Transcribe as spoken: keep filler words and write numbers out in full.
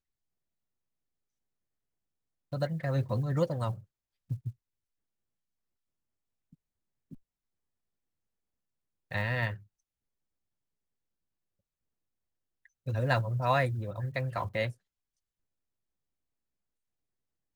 Có tính cả vi khuẩn virus không không? À, tôi thử lòng ông thôi, nhiều ông căng cọc kìa.